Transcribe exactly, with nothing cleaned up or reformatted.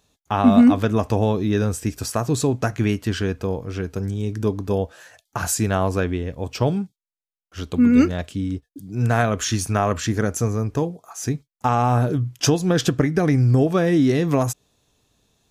a, mm-hmm. a vedľa toho jeden z týchto statusov, tak viete, že je to, že je to niekto, kto asi naozaj vie o čom, že to bude mm-hmm. nejaký najlepší z najlepších recenzentov asi. A čo sme ešte pridali nové je vlastne